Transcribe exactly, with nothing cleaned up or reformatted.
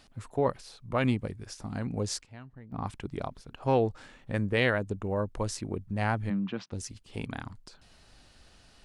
Of course, Bunny by this time was scampering off to the opposite hole, and there at the door Pussy would nab him just as he came out.